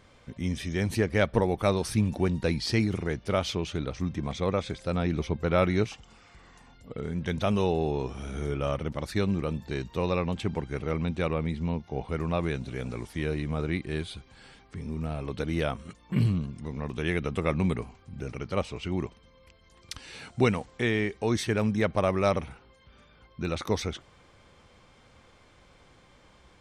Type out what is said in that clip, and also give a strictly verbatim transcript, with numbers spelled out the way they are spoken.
incidencia que ha provocado cincuenta y seis retrasos en las últimas horas. Están ahí los operarios eh, intentando eh, la reparación durante toda la noche, porque realmente ahora mismo coger un AVE entre Andalucía y Madrid es, en fin, una lotería, una lotería que te toca el número del retraso, seguro. Bueno, eh, hoy será un día para hablar de las cosas